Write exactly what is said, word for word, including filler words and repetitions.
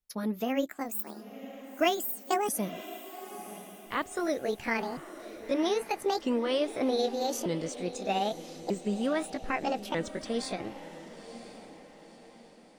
one very closely. Grace Phillipson. Absolutely, Connie. The news that's making waves in the aviation industry today is the U S Department of Transportation.